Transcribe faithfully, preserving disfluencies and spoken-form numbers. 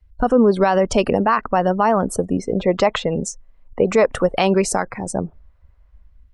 Puffin was rather taken aback by the violence of these interjections. They dripped with angry sarcasm.